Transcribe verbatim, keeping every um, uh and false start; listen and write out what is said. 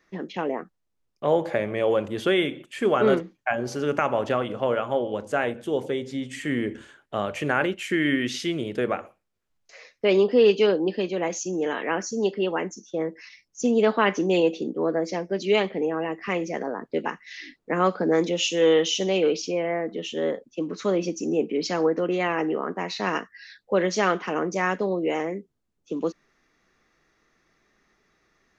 很漂亮。OK， 没有问题。所以去完了凯恩斯这个大堡礁以后，嗯、然后我再坐飞机去呃去哪里？去悉尼，对吧？对，你可以就你可以就来悉尼了，然后悉尼可以玩几天。悉尼的话景点也挺多的，像歌剧院肯定要来看一下的了，对吧？然后可能就是室内有一些就是挺不错的一些景点，比如像维多利亚女王大厦，或者像塔朗加动物园，挺不错。